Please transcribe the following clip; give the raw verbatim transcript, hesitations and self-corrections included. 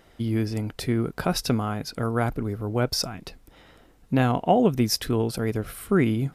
using to customize a RapidWeaver website. Now, all of these tools are either free